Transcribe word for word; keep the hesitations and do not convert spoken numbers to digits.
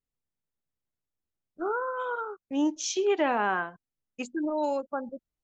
Ah, mentira! Isso no, quando